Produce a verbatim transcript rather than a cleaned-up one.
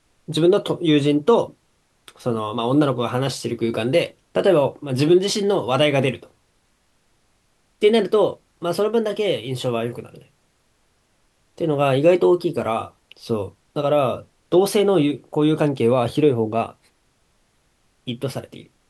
自分のと友人と、その、まあ、女の子が話してる空間で、例えば、まあ、自分自身の話題が出ると。ってなると、まあ、その分だけ印象は良くなるね。っていうのが意外と大きいから、そう。だから、同性のゆ交友関係は広い方がいいとされている。